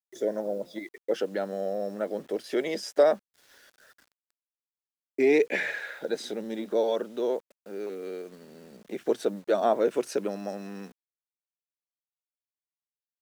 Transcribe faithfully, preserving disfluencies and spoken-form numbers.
Sono sì, poi c'abbiamo una contorsionista e adesso non mi ricordo, ehm, e forse abbia ah, forse abbiamo un